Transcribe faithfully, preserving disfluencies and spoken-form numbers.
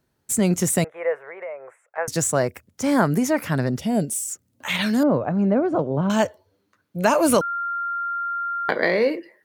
Listening to Sangeeta's readings, I was just like, damn, these are kind of intense. I don't know. I mean, there was a lot. That was a lot, right?